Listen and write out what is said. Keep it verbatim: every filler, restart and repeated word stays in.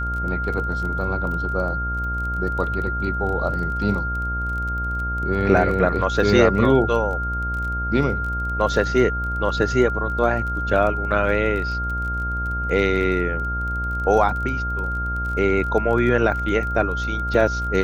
en el que representan la camiseta de cualquier equipo argentino. Eh, claro, claro, no sé este, si de amigo, pronto... Dime. No sé si, no sé si de pronto has escuchado alguna vez eh, o has visto eh, cómo viven la fiesta los hinchas eh,